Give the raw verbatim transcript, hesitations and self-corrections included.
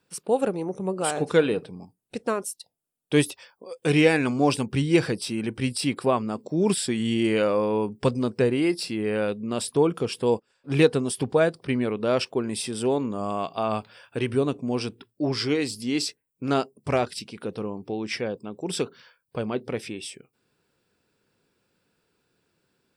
с поваром ему помогает. Сколько лет ему? пятнадцать. То есть реально можно приехать или прийти к вам на курс и э, поднатореть и настолько, что лето наступает, к примеру, да, школьный сезон, а, а ребенок может уже здесь на практике, которую он получает на курсах, поймать профессию.